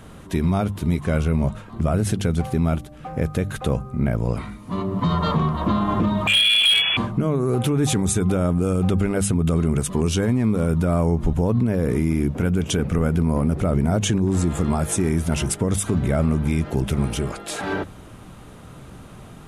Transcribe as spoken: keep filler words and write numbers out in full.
mart, mi kažemo dvadeset četvrti mart, e tek to ne vole. No, trudit ćemo se da doprinesemo dobrim raspoloženjem, da ovo popodne i predveče provedemo na pravi način uz informacije iz našeg sportskog, javnog i kulturnog života.